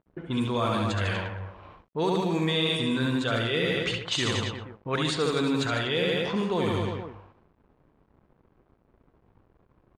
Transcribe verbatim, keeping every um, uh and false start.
인도하는 자요 어두움에 있는 자의 빛이요 어리석은 자의 훈도요